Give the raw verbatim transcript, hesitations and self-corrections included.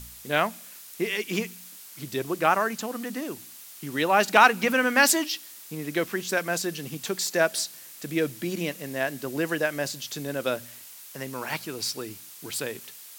You know, he, he, he did what God already told him to do. He realized God had given him a message. He needed to go preach that message, and he took steps to be obedient in that and deliver that message to Nineveh, and they miraculously were saved.